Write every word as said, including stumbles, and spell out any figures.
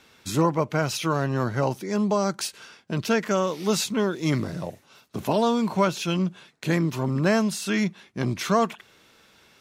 Zorba Pastor on Your Health inbox and take a listener email. The following question came from Nancy in Trout.